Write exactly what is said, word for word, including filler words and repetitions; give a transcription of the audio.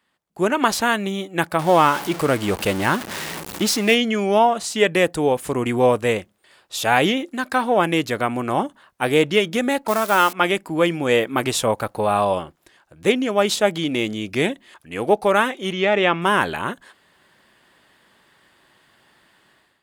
Kuona macani na kahũa ikũragio Kenya, ici nĩ inyuo ciendetwo bũrũri wothe. Cai na kahũa nĩ njega mũno, agendi aingĩ mekoraga magĩkua imwe magĩcoka kwao. Thĩinĩ wa icagi-inĩ nyingĩ, nĩ ũgũkora iria rĩa Mala